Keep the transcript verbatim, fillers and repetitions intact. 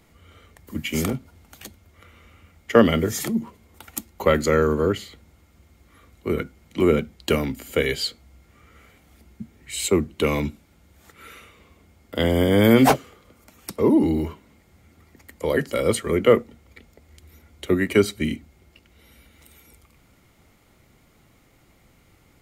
Poochyena, Charmander, ooh, Quagsire reverse. Look at that, look at that dumb face. He's so dumb. And, oh, I like that. That's really dope. Togekiss V.